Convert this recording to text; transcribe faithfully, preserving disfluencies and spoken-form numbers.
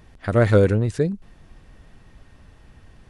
Had I heard anything?